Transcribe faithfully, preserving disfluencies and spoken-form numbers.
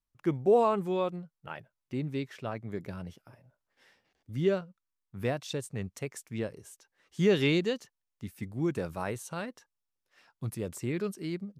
geboren wurden. Nein, den Weg schlagen wir gar nicht ein. Wir wertschätzen den Text, wie er ist. Hier redet die Figur der Weisheit und sie erzählt uns eben,